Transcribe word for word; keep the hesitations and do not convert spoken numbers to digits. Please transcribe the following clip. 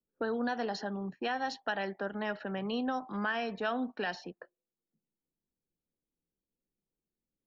Fue una de las anunciadas para el torneo femenino Mae Young Classic.